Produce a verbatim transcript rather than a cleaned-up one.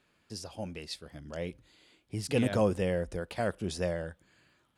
is the home base for him, right? He's going to yeah. go there. There are characters there.